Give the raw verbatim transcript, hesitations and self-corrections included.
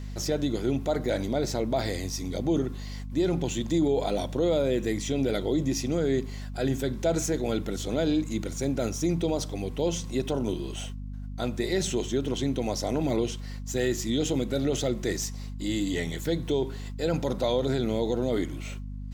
asiáticos de un parque de animales salvajes en Singapur dieron positivo a la prueba de detección de la COVID diecinueve al infectarse con el personal y presentan síntomas como tos y estornudos. Ante esos y otros síntomas anómalos, se decidió someterlos al test y, en efecto, eran portadores del nuevo coronavirus.